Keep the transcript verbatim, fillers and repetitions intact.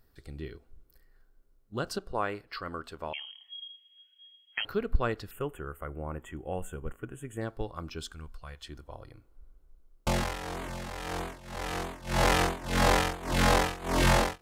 it can do. Let's apply tremor to volume. I could apply it to filter if I wanted to also, but for this example, I'm just going to apply it to the volume.